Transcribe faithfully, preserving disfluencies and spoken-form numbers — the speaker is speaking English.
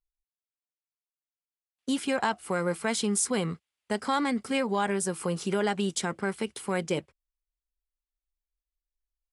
If you're up for a refreshing swim, the calm and clear waters of Fuengirola Beach are perfect for a dip.